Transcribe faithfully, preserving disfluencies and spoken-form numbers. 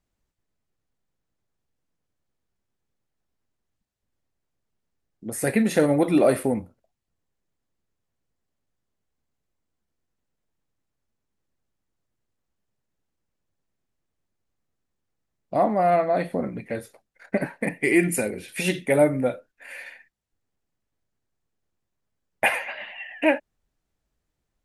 بس اكيد مش هيبقى موجود للايفون. اه، ما الايفون اللي كسب. انسى يا باشا، مفيش الكلام ده.